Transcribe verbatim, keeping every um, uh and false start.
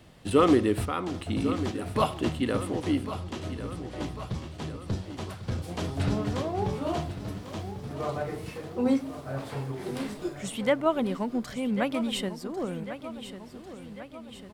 des hommes et des femmes qui la portent et qui la font vivre. Oui. Je suis d'abord allée rencontrer Magali Chazot. Euh, Magali Chazot, euh, Magali Chazot.